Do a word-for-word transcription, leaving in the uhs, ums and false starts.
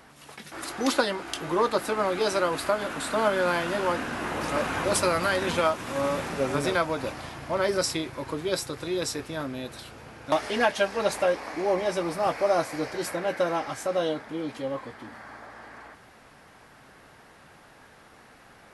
Spuštanjem u grota Crvenog jezera ustanovljena je njegova do sada najniža razina vode. Ona iznosi oko dvjesto trideset jedan metar. Inače, vodostaj u ovom jezeru zna porasti do trista metara, a sada je otprilike ovako tu.